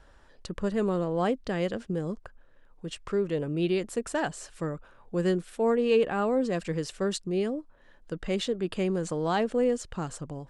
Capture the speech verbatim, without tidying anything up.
to put him on a light diet of milk, which proved an immediate success, for within forty-eight hours after his first meal, the patient became as lively as possible.